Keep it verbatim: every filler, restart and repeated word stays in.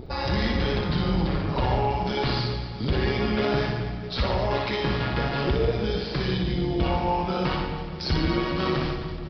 Talking anything you wanna to the